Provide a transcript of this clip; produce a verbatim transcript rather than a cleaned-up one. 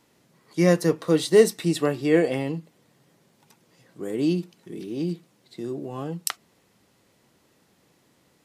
you have to push this piece right here and ready, three, two, one.